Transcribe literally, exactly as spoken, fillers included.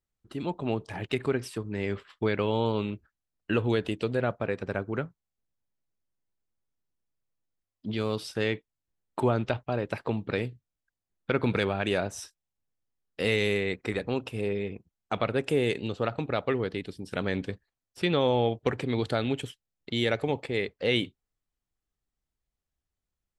Último, como tal que coleccioné fueron los juguetitos de la paleta Drácula. Yo sé cuántas paletas compré, pero compré varias. Eh, quería como que, aparte que no solo las compraba por el juguetito, sinceramente, sino porque me gustaban muchos. Y era como que, hey,